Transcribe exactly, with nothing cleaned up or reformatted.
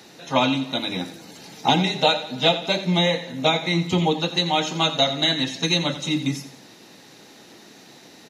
trolley कनगे आणि जब तक मैं दाके इंचो मुद्दत माशुमा दरने निश्तगे मर्ची बिस